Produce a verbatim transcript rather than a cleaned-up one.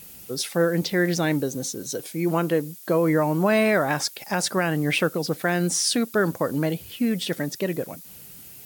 for interior design businesses. If you want to go your own way or ask ask around in your circles of friends, super important. Made a huge difference. Get a good one.